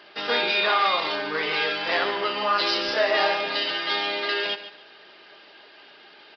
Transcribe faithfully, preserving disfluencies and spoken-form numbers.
Freedom, remembering what you said.